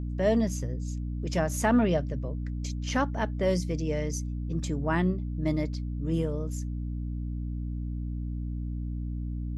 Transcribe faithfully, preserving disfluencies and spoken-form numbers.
bonuses, which are a summary of the book, to chop up those videos into one minute reels.